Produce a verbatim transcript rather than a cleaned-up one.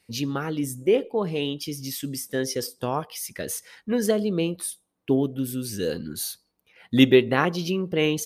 de males decorrentes de substâncias tóxicas nos alimentos todos os anos. Liberdade de imprensa